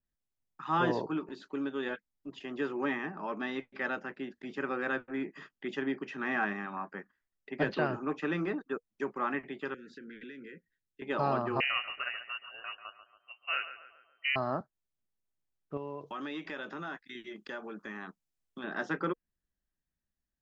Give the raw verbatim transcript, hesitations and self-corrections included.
हाँ, तो school school में तो यार चेंजेस हुए हैं, और मैं ये कह रहा था कि टीचर वगैरह भी टीचर भी कुछ नए आए हैं वहाँ पे। ठीक है, तो अच्छा। हम लोग चलेंगे, जो जो पुराने टीचर हैं उनसे मिलेंगे। ठीक है, और हाँ जो हाँ हाँ। तो और मैं ये कह रहा था ना कि क्या बोलते हैं, ऐसा करो,